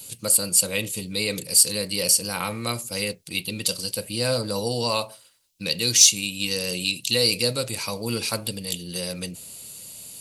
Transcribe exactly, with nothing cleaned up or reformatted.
مثلا سبعين في المية من الأسئلة دي أسئلة عامة، فهي بيتم تغذيتها فيها، ولو هو مقدرش ي- يلاقي إجابة بيحوله لحد من ال من